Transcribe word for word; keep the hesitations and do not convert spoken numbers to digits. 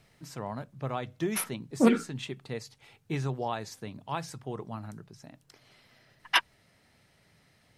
answer on it, but I do think the citizenship test is a wise thing. I support it one hundred percent.